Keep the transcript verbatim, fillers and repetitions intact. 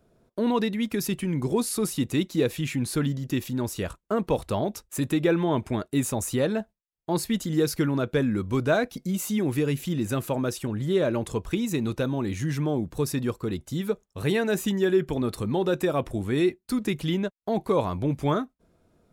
On en déduit que c'est une grosse société qui affiche une solidité financière importante, c'est également un point essentiel. Ensuite, il y a ce que l'on appelle le B O D A C. Ici, on vérifie les informations liées à l'entreprise et notamment les jugements ou procédures collectives. Rien à signaler pour notre mandataire approuvé, tout est clean, encore un bon point.